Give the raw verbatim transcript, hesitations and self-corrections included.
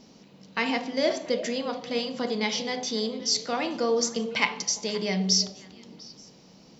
I have lived the dream of playing for the national team, scoring goals in packed stadiums.